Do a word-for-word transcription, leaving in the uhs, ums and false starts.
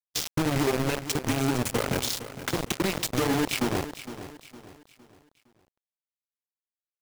who you're meant to be in furnace. Complete the ritual.